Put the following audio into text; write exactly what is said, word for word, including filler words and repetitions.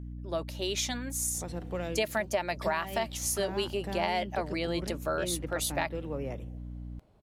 locations, different demographics, so that we could get a really diverse perspective.